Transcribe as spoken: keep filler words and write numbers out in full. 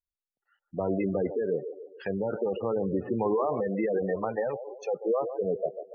Baldin baitere, jendarte osoaren bizimodua mendiaren emanean kutsatua zen eta.